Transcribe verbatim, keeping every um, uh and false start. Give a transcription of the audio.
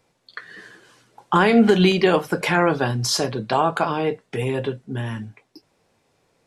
"I'm the leader of the caravan," said a dark-eyed, bearded man.